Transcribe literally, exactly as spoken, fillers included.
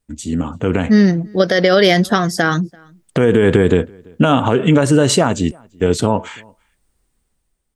集嘛，对不对？嗯，我的榴莲创伤。对对对对，那好，应该是在下集的时候，